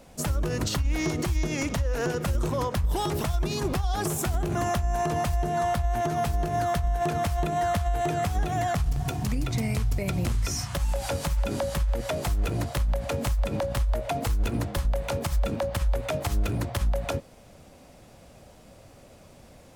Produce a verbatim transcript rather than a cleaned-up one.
چی دیگه بخواب خب همین باسمه دی جی Benix.